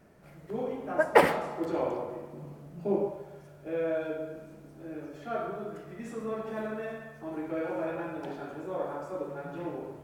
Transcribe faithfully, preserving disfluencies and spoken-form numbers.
Do i tasma kocalamak. Hop. شاید حدود دویست هزار کلمه آمریکایی‌ها برای من نوشتن هزار و هفتصد و پنجاه